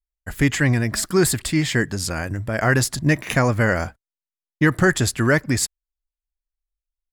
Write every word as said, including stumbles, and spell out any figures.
are featuring an exclusive t-shirt design by artist Nick Calavera. Your purchase directly